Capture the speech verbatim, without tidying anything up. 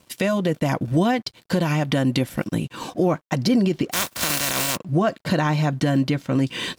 failed at that. What could I have done differently? Or I didn't get the outcome that I want. What could I have done differently?